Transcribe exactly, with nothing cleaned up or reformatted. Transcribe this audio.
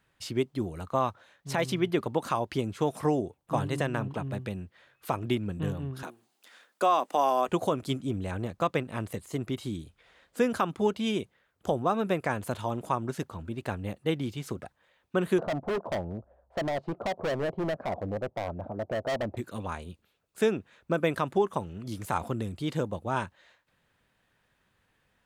ชีวิตอยู่แล้วก็ใช้ชีวิตอยู่กับพวกเขาเพียงชั่วครู่ก่อนที่จะนำกลับไปเป็นฝังดินเหมือนเดิมครับก็พอทุกคนกินอิ่มแล้วเนี่ยก็เป็นอันเสร็จสิ้นพิธีซึ่งคำพูดที่ผมว่ามันเป็นการสะท้อนความรู้สึกของพิธีกรรมเนี่ยได้ดีที่สุดอ่ะมันคือคำพูดของสมาชิกครอบครัวเนี่ยที่นักข่าวคนนี้ไปตามนะครับแล้วแกก็บันทึกเอาไว้ซึ่งมันเป็นคำพูดของหญิงสาวคนหนึ่งที่เธอบอกว่า